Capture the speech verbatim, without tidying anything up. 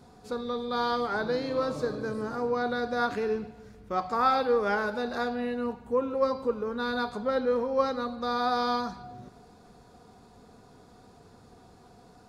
صلى الله عليه وسلم أول داخل، فقالوا هذا الأمين كل وكلنا نقبله ونرضاه.